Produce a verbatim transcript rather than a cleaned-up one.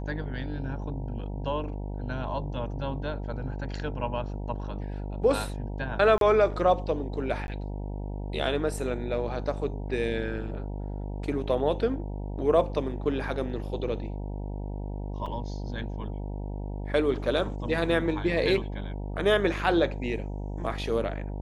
محتاجة بما إن أنا هاخد بمقدار إن أنا أقدر ده وده، فأنا محتاج خبرة بقى في الطبخة دي. بص فهمتها. انا بقول لك رابطه من كل حاجه. يعني مثلا لو هتاخد آه، كيلو طماطم ورابطه من كل حاجه من الخضره دي. خلاص زي الفل. حلو الكلام. دي طب هنعمل بيها حلو ايه؟ الكلام. هنعمل حله كبيره محشي ورق عنب.